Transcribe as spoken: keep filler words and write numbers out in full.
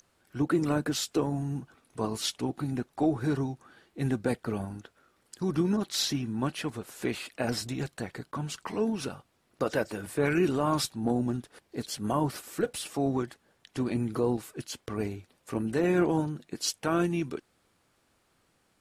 looking like a stone while stalking the Koheru in the background, who do not see much of a fish as the attacker comes closer. But at the very last moment its mouth flips forward to engulf its prey. From there on its tiny but